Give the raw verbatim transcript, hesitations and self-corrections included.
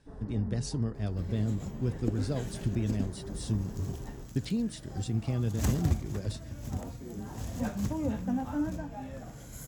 in Bessemer, Alabama, with the results to be announced soon. The Teamsters in Canada and the U S